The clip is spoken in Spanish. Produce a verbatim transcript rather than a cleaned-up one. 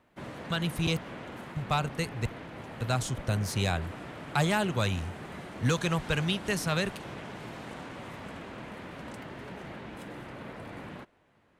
manifiesta parte de verdad sustancial. Hay algo ahí, lo que nos permite saber que